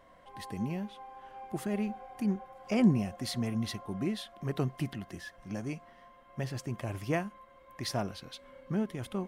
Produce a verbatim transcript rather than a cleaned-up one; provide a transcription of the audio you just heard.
της ταινίας, που φέρει την έννοια της σημερινής εκπομπής με τον τίτλο της, δηλαδή μέσα στην καρδιά της θάλασσας, με ό,τι αυτό